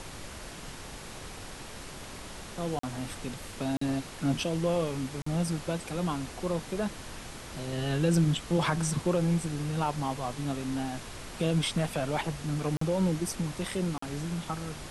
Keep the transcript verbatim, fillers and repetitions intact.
طبعا هيختلف. فاحنا ان شاء الله بمناسبة بقى الكلام عن الكورة وكده، آه لازم نشوفوا حجز كورة ننزل نلعب مع بعضينا، لان كده مش نافع الواحد من رمضان وجسمه تخن، عايزين نحرك